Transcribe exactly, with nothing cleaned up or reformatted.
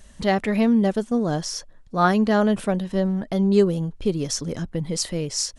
after him nevertheless, lying down in front of him and mewing piteously up in his face.